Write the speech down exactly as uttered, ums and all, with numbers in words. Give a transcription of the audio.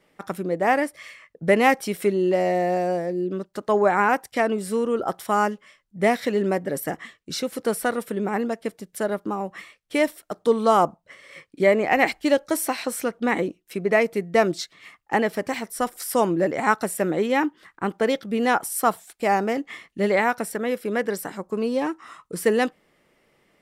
في المدارس. بناتي في المتطوعات كانوا يزوروا الأطفال داخل المدرسة، يشوفوا تصرف المعلمة كيف تتصرف معه، كيف الطلاب. يعني أنا أحكي لك قصة حصلت معي في بداية الدمج. أنا فتحت صف صم للإعاقة السمعية عن طريق بناء صف كامل للإعاقة السمعية في مدرسة حكومية، وسلمت